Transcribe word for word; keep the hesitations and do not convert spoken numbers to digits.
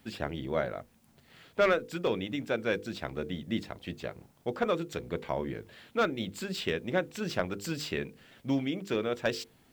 自强以外啦。当然，直斗你一定站在自强的 立, 立场去讲。我看到是整个桃园。那你之前，你看自强的之前，鲁明哲呢才